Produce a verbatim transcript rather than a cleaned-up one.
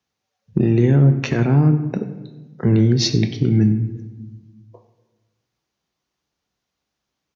Liɣ kraḍ n yiselkimen.